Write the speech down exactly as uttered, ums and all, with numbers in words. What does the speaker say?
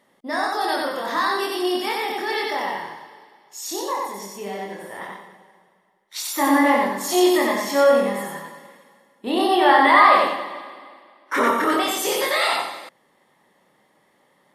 のこのこと反撃に出てくるから始末してやるのさ。貴様らの小さな勝利など意味はない。ここで沈め。